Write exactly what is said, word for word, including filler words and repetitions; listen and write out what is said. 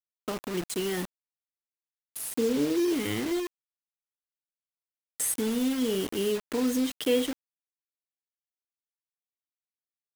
Qual comidinha? Sim, é. Sim, e pãozinho de queijo.